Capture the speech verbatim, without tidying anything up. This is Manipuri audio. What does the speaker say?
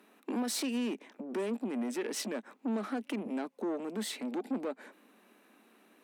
ꯃꯁꯤꯒꯤ ꯕꯦꯡꯛ ꯃꯦꯅꯦꯖꯔ ꯑꯁꯤꯅ ꯃꯍꯥꯛꯀꯤ ꯅꯥꯀꯣꯡ ꯑꯗꯨ ꯁꯦꯡꯗꯣꯛꯅꯕ